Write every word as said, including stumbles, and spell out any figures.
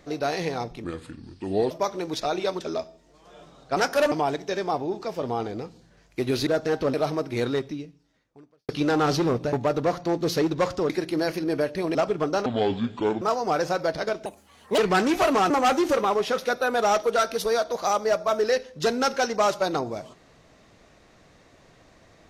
वालिदाएं हैं आपकी महफिल में, तो वो पाक ने बुझा लिया मुझल्ला। कहना करम मालिक तेरे महबूब का फरमान है ना कि जो ज़िरात हैं तो रहमत घेर लेती है, उन पर सकीना नाजिल होता है। वो बदबख्त हो तो सईद बख्त हो, जिक्र की महफिल में बैठे उन्हें लाबिर बंदा ना वो हमारे साथ बैठा करता। मेहरबानी फरमा, नवाजी फरमा। वो शख्स कहता है मैं रात को जाके सोया तो ख्वाब में अब्बा मिले, जन्नत का लिबास पहना हुआ है।